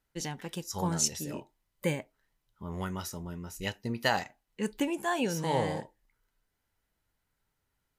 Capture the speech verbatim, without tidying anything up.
じゃん、やっぱ結婚式って思います思います。やってみたい。やってみたいよね。